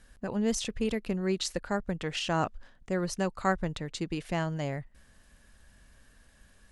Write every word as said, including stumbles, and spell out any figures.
But when Mister Peterkin reached the carpenter's shop, there was no carpenter to be found there.